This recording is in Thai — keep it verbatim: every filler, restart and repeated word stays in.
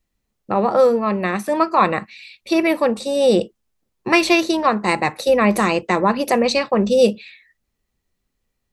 เราว่าเอองอนนะซึ่งเมื่อก่อนอ่ะพี่เป็นคนที่ไม่ใช่ขี้งอนแต่แบบขี้น้อยใจแต่ว่าพี่จะไม่ใช่คนที่